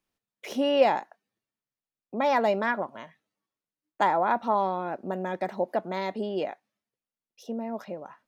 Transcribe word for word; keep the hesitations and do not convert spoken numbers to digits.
พี่อะ ไม่อะไรมากหรอกนะ แต่ว่าพอมันมากระทบกับแม่พี่อะ พี่ไม่โอเคว่ะ